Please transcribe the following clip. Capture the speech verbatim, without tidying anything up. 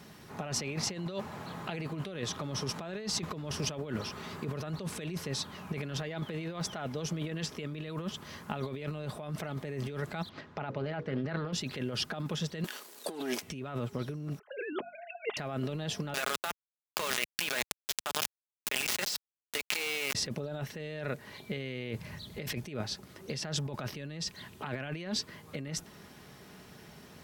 para seguir siendo agricultores como sus padres y como sus abuelos, y por tanto felices de que nos hayan pedido hasta dos millones cien mil euros al gobierno de Juanfran Pérez Llorca para poder atenderlos y que los campos estén cultivados, porque un se abandona es una derrota colectiva y estamos felices de que se puedan hacer eh, efectivas esas vocaciones agrarias en este